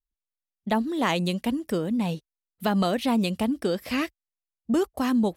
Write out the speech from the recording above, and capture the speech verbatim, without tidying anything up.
Đóng lại những cánh cửa này và mở ra những cánh cửa khác. Bước qua một